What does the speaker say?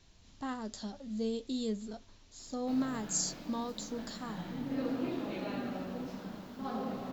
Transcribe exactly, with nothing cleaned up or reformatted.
But there is so much more to come.